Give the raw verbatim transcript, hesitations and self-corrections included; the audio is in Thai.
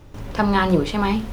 ทำงานอยู่ใช่ไหม